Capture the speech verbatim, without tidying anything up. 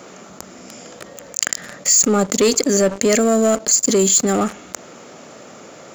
смотреть за первого встречного